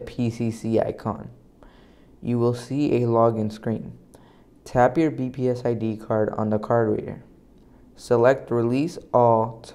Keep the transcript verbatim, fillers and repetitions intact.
P C C icon. You will see a login screen. Tap your B P S I D card on the card reader. Select Release All to